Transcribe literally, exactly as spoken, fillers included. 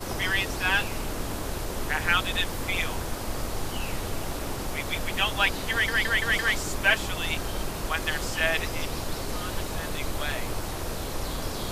experienced that? How did it feel? We, we, we don't like hearing, hearing, hearing, hearing, especially when they're said in